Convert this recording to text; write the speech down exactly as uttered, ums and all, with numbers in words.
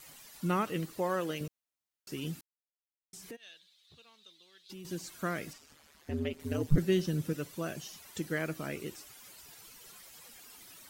not in quarreling. Instead, put on the Lord Jesus Christ and make no provision for the flesh to gratify its